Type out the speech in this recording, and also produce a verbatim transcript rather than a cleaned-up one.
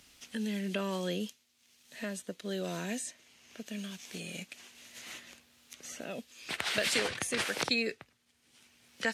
And their Dolly has the blue eyes, but they're not big. So, but she looks super cute.